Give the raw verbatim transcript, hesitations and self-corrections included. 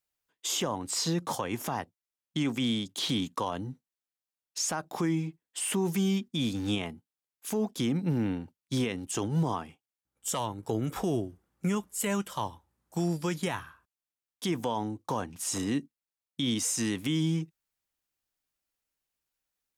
上次開發尤為期間，社區數位語言附近唔嚴重埋，張公埔玉照堂古物也，結網趕子，意思為